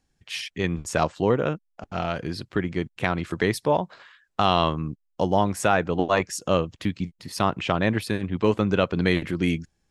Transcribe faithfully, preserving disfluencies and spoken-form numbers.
which in South Florida uh, is a pretty good county for baseball, um, alongside the likes of Touki Toussaint and Sean Anderson, who both ended up in the major leagues